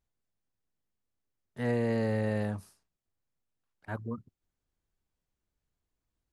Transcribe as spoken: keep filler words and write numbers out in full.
É... Agora,